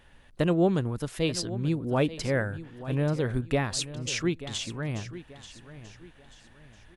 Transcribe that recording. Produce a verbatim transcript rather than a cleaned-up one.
Then a woman with a face of mute white terror, and another who gasped and shrieked as she ran.